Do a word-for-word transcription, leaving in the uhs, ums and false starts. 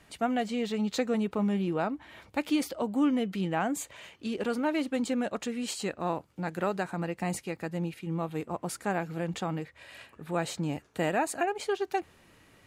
Mam nadzieję, że niczego nie pomyliłam. Taki jest ogólny bilans i rozmawiać będziemy oczywiście o nagrodach Amerykańskiej Akademii Filmowej, o Oscarach wręczonych właśnie teraz, ale myślę, że tak